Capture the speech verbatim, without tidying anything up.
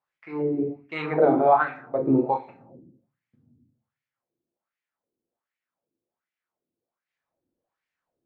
¿Qué, qué, qué trabajabas antes? Cuéntame un poco.